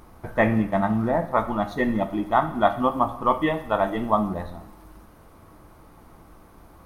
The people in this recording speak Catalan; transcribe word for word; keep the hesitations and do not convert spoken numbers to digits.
Tècnica en anglès reconeixent i aplicant les normes pròpies de la llengua anglesa.